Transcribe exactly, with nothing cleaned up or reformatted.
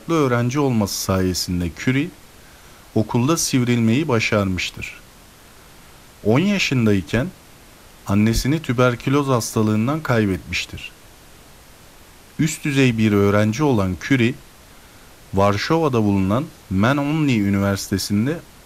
öğrenci olması sayesinde Curie, okulda sivrilmeyi başarmıştır. on yaşındayken annesini tüberküloz hastalığından kaybetmiştir. Üst düzey bir öğrenci olan Curie, Varşova'da bulunan Man Only Üniversitesi'nde